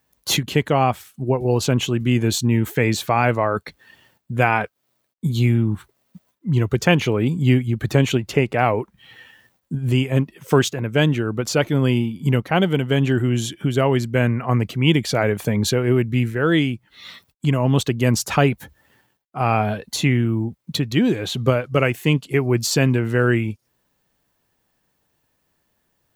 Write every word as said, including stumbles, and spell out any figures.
to kick off what will essentially be this new phase five arc that you, you know, potentially you, you potentially take out the en- first an Avenger, but secondly, you know, kind of an Avenger who's, who's always been on the comedic side of things. So it would be very, you know, almost against type uh, to, to do this, but, but I think it would send a very,